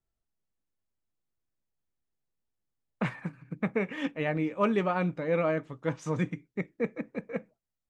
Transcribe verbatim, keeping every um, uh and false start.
يعني قول لي بقى انت ايه رأيك في القصة دي؟